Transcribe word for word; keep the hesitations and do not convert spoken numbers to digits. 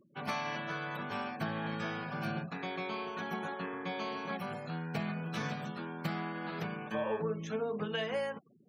Forward, trouble, and